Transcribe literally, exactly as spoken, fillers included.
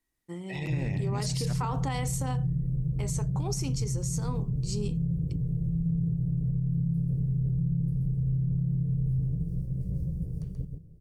E É, eu acho que necessariamente. falta essa, essa conscientização de